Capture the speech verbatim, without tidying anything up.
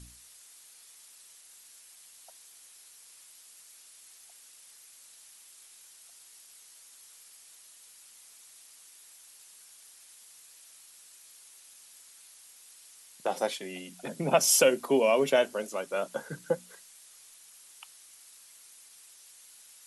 That's actually, that's so cool. I wish I had friends like that.